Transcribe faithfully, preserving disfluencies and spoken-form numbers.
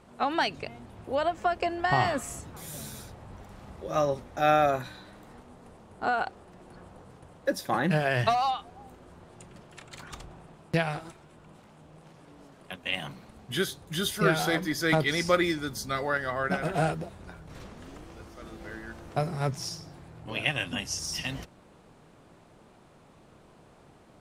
Oh my god. What a fucking mess. Huh. Well, uh... Uh... It's fine. Uh, oh! Yeah. God damn. Just, just for yeah, safety's sake, that's, anybody that's not wearing a hard hat... Uh, uh, that's out of the barrier. Uh, that's... We had a nice tent.